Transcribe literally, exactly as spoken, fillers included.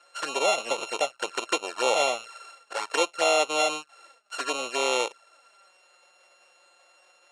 신도가 그렇게 딱 그렇게 보고 어. 그렇다면 지금 이제